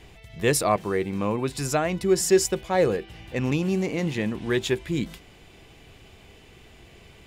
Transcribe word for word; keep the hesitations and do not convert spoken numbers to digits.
This operating mode was designed to assist the pilot in leaning the engine rich of peak.